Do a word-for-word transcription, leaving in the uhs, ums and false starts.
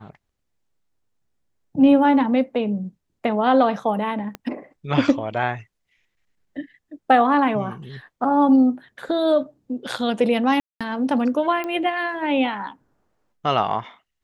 ครับนี่ว่ายน้ำไม่เป็นแต่ว่าลอยคอได้นะ เราขอได้แปลว่าอะไรอืวะมเอ่มคือเคยไปเรียนว่ายน้ำแต่มันก็ว่ายไม่ได้อ่ะก็เหรอ